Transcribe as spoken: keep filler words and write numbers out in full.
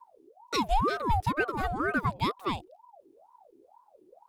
అదే నిర్మించబడిన మూడవ గేట్వే.